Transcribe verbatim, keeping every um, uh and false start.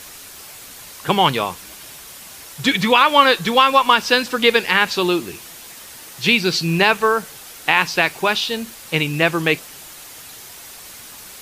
Come on, y'all. Do, do I want to, do I want my sins forgiven? Absolutely. Jesus never asked that question, and he never makes